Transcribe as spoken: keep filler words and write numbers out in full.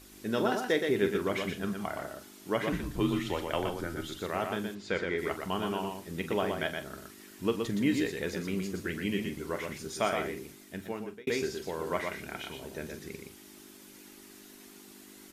In the last decade of the Russian Empire, Russian composers like Alexander Scriabin, Sergei Rachmaninoff, and Nikolai Medtner looked to music as a means to bring unity to Russian society and form the basis for a Russian national identity.